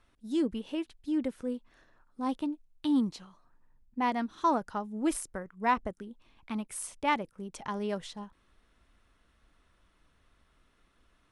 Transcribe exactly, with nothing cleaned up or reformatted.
You behaved beautifully, like an angel," Madame Holikov whispered rapidly and ecstatically to Alyosha.